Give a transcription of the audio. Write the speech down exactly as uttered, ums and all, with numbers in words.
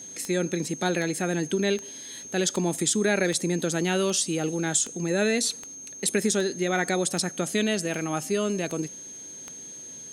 acción principal realizada en el túnel, tales como fisuras, revestimientos dañados y algunas humedades. Es preciso llevar a cabo estas actuaciones de renovación, de acondicionamiento